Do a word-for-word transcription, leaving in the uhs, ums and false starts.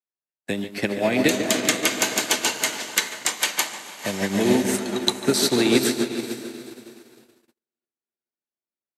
Then you can wind it and remove the sleeve.